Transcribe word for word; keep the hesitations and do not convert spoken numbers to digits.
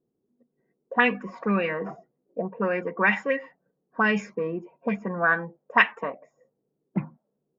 Tank destroyers employed aggressive, high-speed hit-and-run tactics.